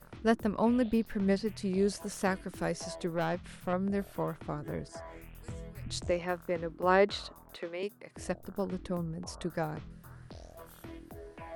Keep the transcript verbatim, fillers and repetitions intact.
Let them only be permitted to use the sacrifices derived from their forefathers, which they have been obliged to make acceptable atonements to God.